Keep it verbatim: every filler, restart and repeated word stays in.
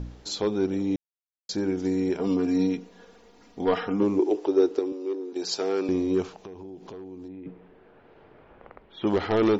صدري يسر لي أمري واحلل عقدة من لساني يفقه قولي سبحانك